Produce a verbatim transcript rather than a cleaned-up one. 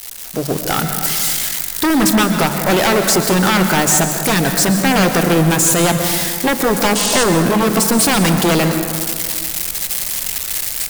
puhutaan. Tuomas Bagga oli aluksi kuin alkaessa käännöksen palauteryhmässä ja lopulta Oulun yliopiston saamen kielen